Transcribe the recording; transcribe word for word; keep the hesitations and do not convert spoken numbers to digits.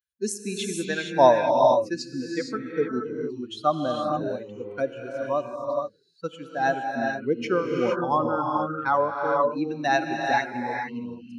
This species of inequality consists in the different privileges which some men enjoy to the prejudice of others, such as that of being richer, more honored, more powerful, and even that of exacting obedience.